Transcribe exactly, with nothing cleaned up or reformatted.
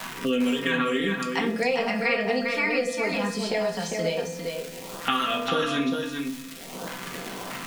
Hello, Monica. How are you? How are you? I'm great. I'm great. I'm really curious what you have to share with us today. Uh, pleasant.